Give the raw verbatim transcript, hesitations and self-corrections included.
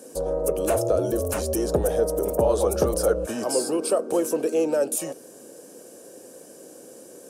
But the life that I live these days, got my head spitting bars on drill type beats. I'm a real trap boy from the A nine two.